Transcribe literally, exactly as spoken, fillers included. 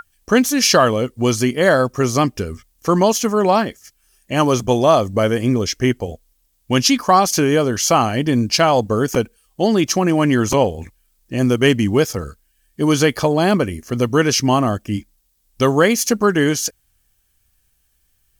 Princess Charlotte was the heir presumptive for most of her life and was beloved by the English people. When she crossed to the other side in childbirth at only twenty-one years old, and the baby with her, it was a calamity for the British monarchy. The race to produce